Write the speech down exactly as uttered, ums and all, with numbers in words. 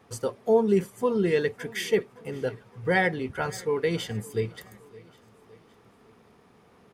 It was the only fully electric ship in the Bradley Transportation fleet.